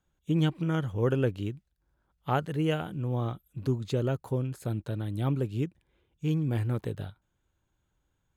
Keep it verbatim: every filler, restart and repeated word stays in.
ᱤᱧ ᱟᱯᱱᱟᱨ ᱦᱚᱲ ᱞᱟᱹᱜᱤᱫ ᱟᱫ ᱨᱮᱭᱟᱜ ᱱᱚᱶᱟ ᱫᱩᱠᱷᱼᱡᱟᱞᱟ ᱠᱷᱚᱱ ᱥᱟᱱᱛᱚᱱᱟ ᱧᱟᱢ ᱞᱟᱹᱜᱤᱫ ᱤᱧ ᱢᱤᱱᱦᱟᱹᱛ ᱮᱫᱟ ᱾